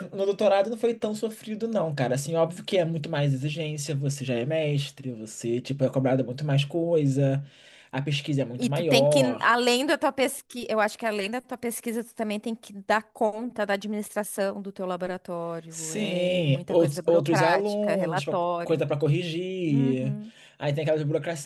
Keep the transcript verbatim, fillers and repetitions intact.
No doutorado não foi tão sofrido, não, cara. Assim, óbvio que é muito mais exigência, você já é mestre, você, tipo, é cobrado muito mais coisa, a pesquisa é muito E tu tem que, maior. além da tua pesquisa, eu acho que além da tua pesquisa, tu também tem que dar conta da administração do teu laboratório. É Sim, muita coisa outros, outros burocrática, alunos, pra- relatório. coisa pra corrigir. Uhum. Aí tem aquela burocracia.